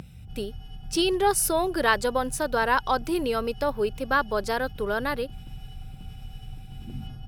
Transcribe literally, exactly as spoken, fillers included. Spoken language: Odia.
ତି ଚୀନର ସୋଙ୍ଗ୍ ରାଜବଂଶ ଦ୍ୱାରା ଅଧିନିୟମିତ ହୋଇଥିବା ବଜାର ତୁଳନାରେ